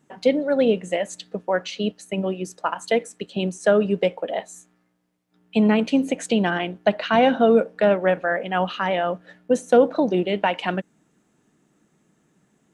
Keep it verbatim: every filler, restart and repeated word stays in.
didn't really exist before cheap single-use plastics became so ubiquitous. In nineteen sixty-nine, the Cuyahoga River in Ohio was so polluted by chemicals